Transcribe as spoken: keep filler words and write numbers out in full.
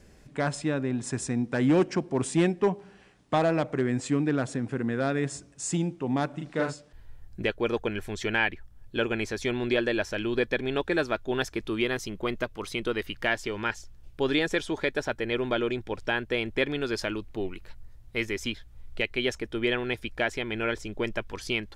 eficacia del sesenta y ocho por ciento para la prevención de las enfermedades sintomáticas. De acuerdo con el funcionario, la Organización Mundial de la Salud determinó que las vacunas que tuvieran cincuenta por ciento de eficacia o más podrían ser sujetas a tener un valor importante en términos de salud pública, es decir, que aquellas que tuvieran una eficacia menor al cincuenta por ciento